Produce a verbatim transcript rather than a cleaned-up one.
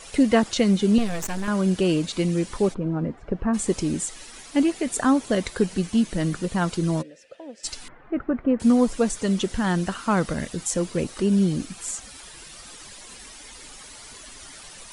Two Dutch engineers are now engaged in reporting on its capacities, and if its outlet could be deepened without enormous cost, it would give northwestern Japan the harbor it so greatly needs.